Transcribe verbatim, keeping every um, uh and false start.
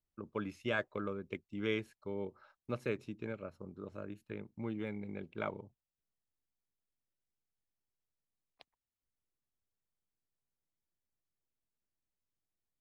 lo policíaco, lo detectivesco. No sé, sí tienes razón, o sea, diste muy bien en el clavo.